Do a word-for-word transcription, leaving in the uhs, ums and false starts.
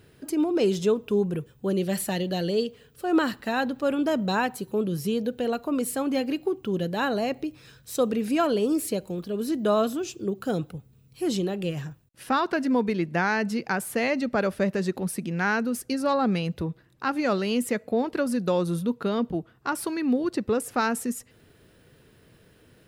No último mês de outubro, o aniversário da lei foi marcado por um debate conduzido pela Comissão de Agricultura da Alep sobre violência contra os idosos no campo. Regina Guerra. Falta de mobilidade, assédio para ofertas de consignados, isolamento. A violência contra os idosos do campo assume múltiplas faces